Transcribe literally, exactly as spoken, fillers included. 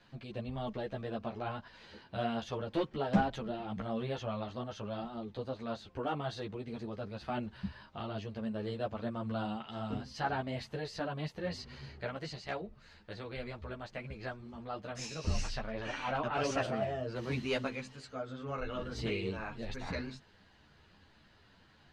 Aquí tenim el plaer també de parlar eh, sobre tot plegat, sobre emprenedoria, sobre les dones, sobre el, tots els programes i polítiques d'igualtat que es fan a l'Ajuntament de Lleida. Parlem amb la eh, Sara Mestres, Sara Mestres, que ara mateix seu, penseu que hi havia problemes tècnics amb, amb l'altre micro, però no passa res, ara, no ara passa res, avui dia amb aquestes coses ho arregleu de seguida, sí, ja especialista.